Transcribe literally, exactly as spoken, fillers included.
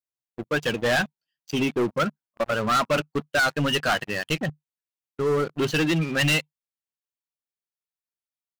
ऊपर चढ़ गया सीढ़ी के ऊपर और वहां पर कुत्ता आके मुझे काट गया। ठीक है, तो दूसरे दिन मैंने